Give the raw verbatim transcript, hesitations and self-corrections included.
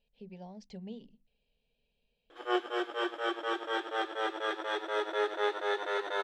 He belongs to me.